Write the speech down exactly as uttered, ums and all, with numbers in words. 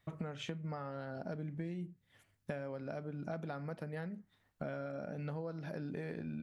بارتنرشيب مع ابل باي، ولا ابل ابل عامه يعني، آه، ان هو